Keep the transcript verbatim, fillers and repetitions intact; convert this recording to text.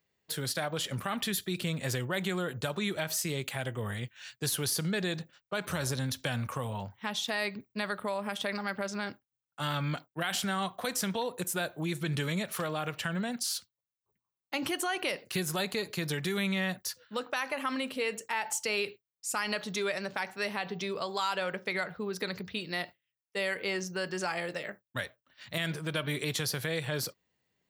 to establish impromptu speaking as a regular W F C A category. This was submitted by President Ben Crowell. Hashtag never Crowell. Hashtag not my president. Um, rationale, quite simple. It's that we've been doing it for a lot of tournaments. And kids like it. Kids like it. Kids are doing it. Look back at how many kids at state signed up to do it and the fact that they had to do a lotto to figure out who was going to compete in it. There is the desire there. Right. And the W H S F A has